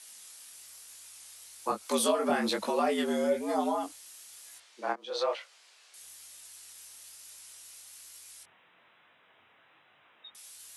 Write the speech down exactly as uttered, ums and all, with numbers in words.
Bak bu zor bence. Kolay gibi görünüyor ama bence zor.